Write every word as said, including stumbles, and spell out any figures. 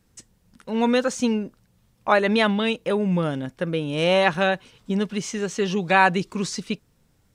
um momento assim, olha, minha mãe é humana, também erra e não precisa ser julgada e crucificada